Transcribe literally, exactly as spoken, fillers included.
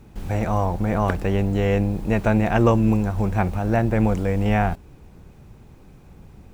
ไม่ออกไม่ออกใจเย็นๆเนี่ยตอนนี้อารมณ์มึงอะหุนหันพลันแล่นไปหมดเลยเนี่ย